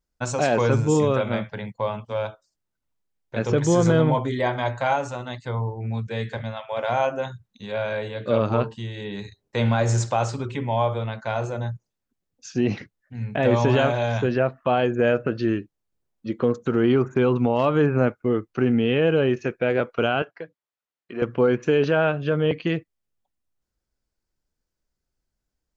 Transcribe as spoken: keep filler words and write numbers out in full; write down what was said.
Essas É, essa é coisas assim boa, também, né? por enquanto. É. Eu tô Essa é boa precisando mesmo. mobiliar minha casa, né? Que eu mudei com a minha namorada. E aí acabou Aham, que tem mais espaço do que móvel na casa, né? sim. É, e você Então já, é. você já faz essa de, de construir os seus móveis, né, por primeiro, aí você pega a prática, e depois você já, já meio que